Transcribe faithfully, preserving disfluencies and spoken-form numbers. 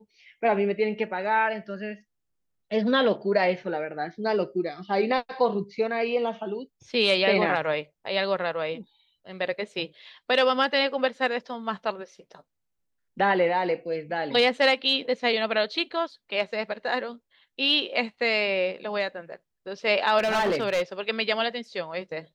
pero a mí me tienen que pagar, entonces es una locura eso, la verdad, es una locura. O sea, hay una corrupción ahí en la salud, Sí, hay algo tenaz. raro ahí, hay algo raro ahí, en ver que sí. Pero vamos a tener que conversar de esto más tardecito. Dale, dale, pues Voy dale. a hacer aquí desayuno para los chicos, que ya se despertaron, y este, los voy a atender. Entonces, ahora hablamos Dale, sobre eso, porque me llamó la atención, ¿oíste?